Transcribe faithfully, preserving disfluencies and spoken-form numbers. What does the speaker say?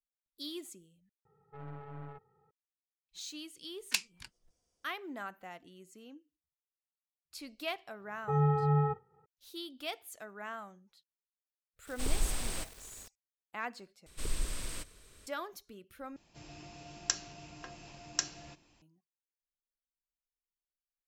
Easy. She's easy. I'm not that easy. To get around. He gets around. Promiscuous. Adjective. Don't be prom-